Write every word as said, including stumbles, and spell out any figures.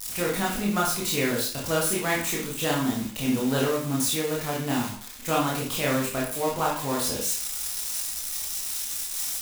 After accompanied musketeers, a closely ranked troop of gentlemen came the litter of Monsieur le Cardinal, drawn like a carriage by four black horses.